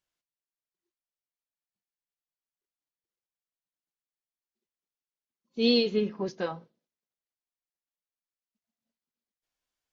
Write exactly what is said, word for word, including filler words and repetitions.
Sí, sí, justo.